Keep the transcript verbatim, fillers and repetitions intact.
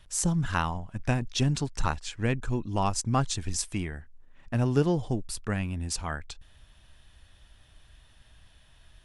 Somehow, at that gentle touch, Redcoat lost much of his fear, and a little hope sprang in his heart.